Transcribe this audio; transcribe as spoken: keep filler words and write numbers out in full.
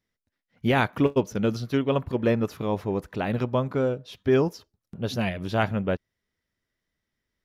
Ja, klopt. En dat is natuurlijk wel een probleem dat vooral voor wat kleinere banken speelt. Dus nou ja, we zagen het bij